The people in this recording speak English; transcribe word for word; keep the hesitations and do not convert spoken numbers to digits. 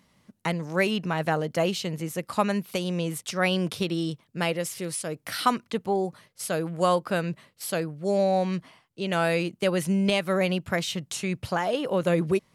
and read my validations is a common theme is Dream Kitty made us feel so comfortable, so welcome, so warm. You know, there was never any pressure to play, although we